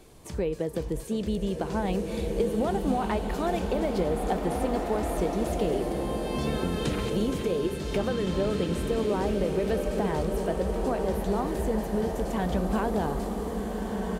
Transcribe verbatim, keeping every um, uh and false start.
Skyscrapers of the C B D behind is one of more iconic images of the Singapore cityscape. These days, government buildings still line the river's banks, but the port has long since moved to Tanjong Pagar.